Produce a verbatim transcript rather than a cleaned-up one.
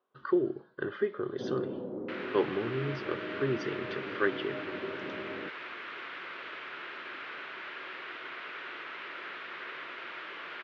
Cool and frequently sunny, but mornings are freezing to frigid.